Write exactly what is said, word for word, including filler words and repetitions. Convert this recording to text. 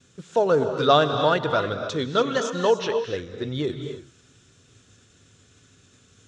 who followed the line of my development too, no less logically than you.